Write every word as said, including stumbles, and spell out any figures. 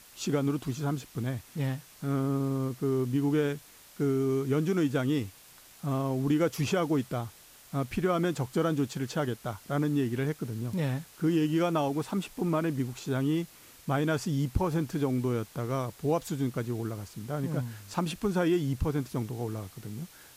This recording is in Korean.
시간으로 두 시 삼십 분에 예. 어, 그 미국의 그 연준 의장이 어, 우리가 주시하고 있다. 어, 필요하면 적절한 조치를 취하겠다라는 얘기를 했거든요. 예. 그 얘기가 나오고 삼십 분 만에 미국 시장이 마이너스 이 퍼센트 정도였다가 보합 수준까지 올라갔습니다. 그러니까 음. 삼십 분 사이에 이 퍼센트 정도가 올라갔거든요.